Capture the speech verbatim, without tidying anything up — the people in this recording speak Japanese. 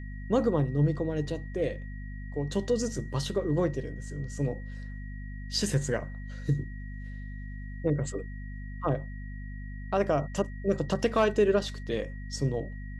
マグマに飲み込まれちゃって、こうちょっとずつ場所が動いてるんですよね、その施設が。なんかそはい。あ、だから、たなんか建て替えてるらしくて、その